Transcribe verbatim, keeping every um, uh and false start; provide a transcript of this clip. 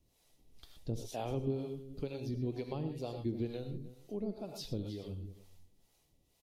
Das Erbe können sie nur gemeinsam gewinnen oder ganz verlieren.